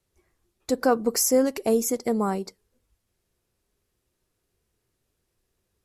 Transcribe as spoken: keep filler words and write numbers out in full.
The carboxylic acid amide.